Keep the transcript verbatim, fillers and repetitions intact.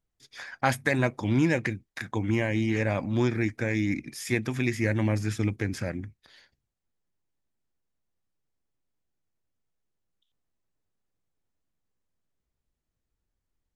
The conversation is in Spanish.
Hasta en la comida que, que comía ahí era muy rica y siento felicidad nomás de solo pensarlo.